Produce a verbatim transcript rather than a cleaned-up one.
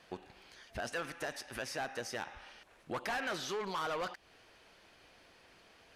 فأسلم في الساعة التاسعة. وكان الظلم على وجه